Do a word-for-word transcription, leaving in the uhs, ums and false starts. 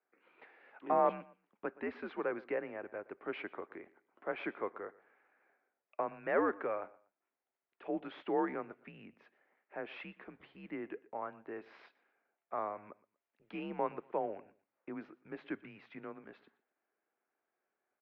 Um, but this is what I was getting at about the pressure cooker. Pressure cooker. America told a story on the feeds how she competed on this um, game on the phone. It was Mister Beast. You know the Mister